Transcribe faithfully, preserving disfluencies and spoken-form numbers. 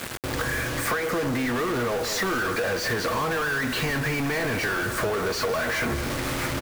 Franklin D. Roosevelt served as his honorary campaign manager for this election.